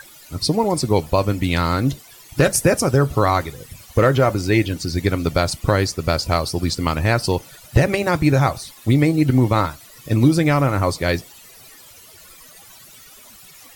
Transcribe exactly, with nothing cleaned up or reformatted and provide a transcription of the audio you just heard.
If someone wants to go above and beyond, that's that's their prerogative. But our job as agents is to get them the best price, the best house, the least amount of hassle. That may not be the house. We may need to move on. And losing out on a house, guys,